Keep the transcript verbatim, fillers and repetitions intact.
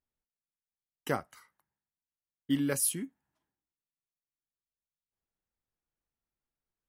quatre. Il l'a su?